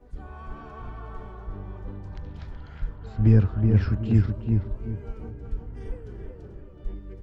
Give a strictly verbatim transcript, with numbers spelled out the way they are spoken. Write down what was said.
Сбер, не шути, шути.